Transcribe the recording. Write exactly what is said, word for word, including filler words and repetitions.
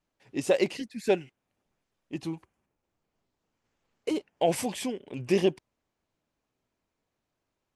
Et ça écrit tout seul et tout. Et en fonction des rép